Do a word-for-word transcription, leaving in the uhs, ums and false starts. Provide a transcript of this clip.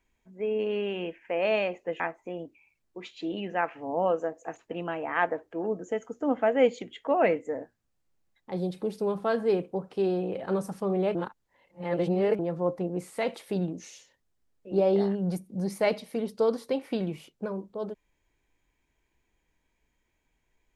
fazer festas, assim, os tios, avós, as, as primaiadas, tudo. Vocês costumam fazer esse tipo de coisa? A gente costuma fazer, porque a nossa família é brasileira, minha avó tem sete filhos. E aí, Eita. de- dos sete filhos, todos têm filhos. Não, todos